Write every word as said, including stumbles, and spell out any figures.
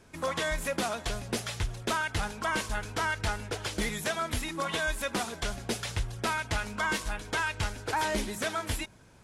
Voglio se batan, batan, batan, batan. Dice mamsi voglio se batan, batan, batan, batan. Dice mamsi.